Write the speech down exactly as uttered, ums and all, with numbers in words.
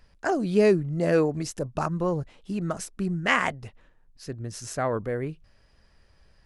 "Oh, you know, Mister Bumble, he must be mad," said Missus Sowerberry.